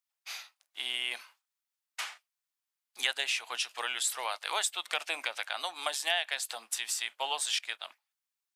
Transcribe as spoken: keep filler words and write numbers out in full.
І я дещо хочу проілюструвати. Ось тут картинка така, ну, мазня якась там, ці всі полосочки там.